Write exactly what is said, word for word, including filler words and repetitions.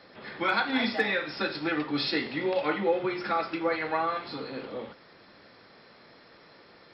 Well, how do you stay in such lyrical shape? You are you always constantly writing rhymes? Or, or?